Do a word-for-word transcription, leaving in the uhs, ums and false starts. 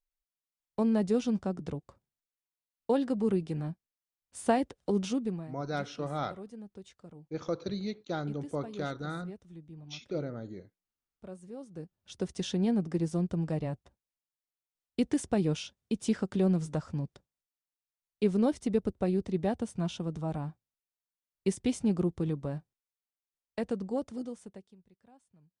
Он надежен как друг. Ольга Бурыгина. Сайт مادر شوهر به خاطر یک گندم پاک کردن چی داره مگه؟ Про звезды, что в тишине над горизонтом горят. И ты споешь, и тихо клены вздохнут. И вновь тебе подпоют ребята с нашего двора. Из песни группы Любэ. Этот год выдался таким прекрасным.